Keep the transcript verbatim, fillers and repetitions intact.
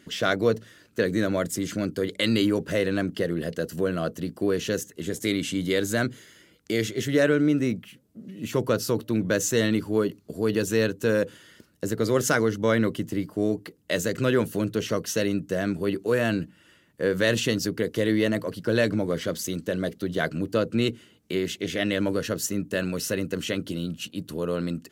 Tényleg Dina Marci is mondta, hogy ennél jobb helyre nem kerülhetett volna a trikó, és ezt, és ezt én is így érzem. És, és ugye erről mindig sokat szoktunk beszélni, hogy, hogy azért ezek az országos bajnoki trikók, ezek nagyon fontosak szerintem, hogy olyan versenyzőkre kerüljenek, akik a legmagasabb szinten meg tudják mutatni, és, és ennél magasabb szinten most szerintem senki nincs itthonról, mint